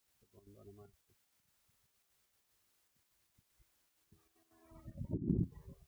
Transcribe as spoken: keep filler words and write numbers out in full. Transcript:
Secondo Marco.